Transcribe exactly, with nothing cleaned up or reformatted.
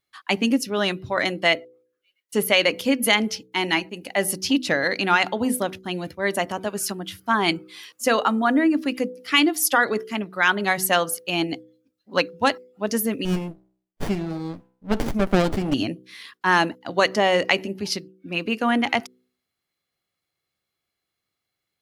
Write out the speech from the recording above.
I think it's really important that to say that kids and, and I think as a teacher, you know, I always loved playing with words. I thought that was so much fun. So I'm wondering if we could kind of start with kind of grounding ourselves in like, what, what does it mean to, what does morphology mean? Um, what does, I think we should maybe go into